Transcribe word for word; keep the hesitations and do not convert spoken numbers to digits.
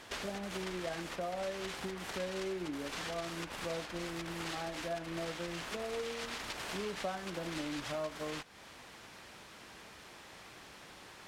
Plenty I'm sorry to say, as one floating my grandmother's day, you find them in trouble.